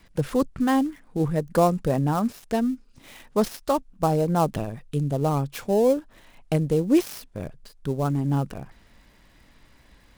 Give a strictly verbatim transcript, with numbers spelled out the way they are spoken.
The footman, who had gone to announce them, was stopped by another in the large hall, and they whispered to one another.